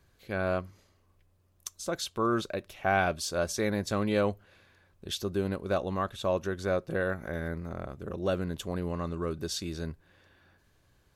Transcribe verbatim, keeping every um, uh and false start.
Uh, it's like Spurs at Cavs. Uh, San Antonio, they're still doing it without LaMarcus Aldridge out there, and uh, they're eleven and twenty-one on the road this season.